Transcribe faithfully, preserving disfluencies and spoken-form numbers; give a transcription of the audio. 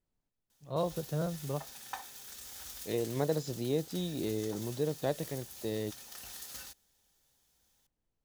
اه ب- تمام براحتك. المدرسة دياتي، آه، المديرة بتاعتها كانت آه،